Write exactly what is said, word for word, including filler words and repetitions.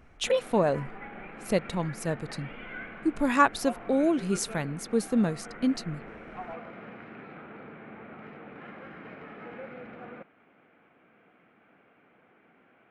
"Trefoil," said Tom Surbiton, who perhaps of all his friends was the most intimate.